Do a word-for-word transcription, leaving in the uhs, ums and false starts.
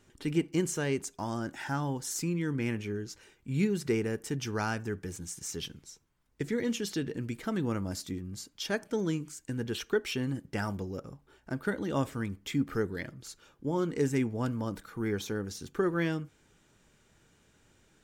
to get insights on how senior managers use data to drive their business decisions. If you're interested in becoming one of my students, check the links in the description down below. I'm currently offering two programs. One is a one-month career services program,